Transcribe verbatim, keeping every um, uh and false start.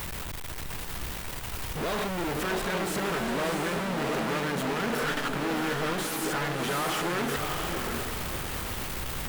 Welcome to the first episode of Love Written with the Brothers Worth. We're your hosts, I'm Josh Worth.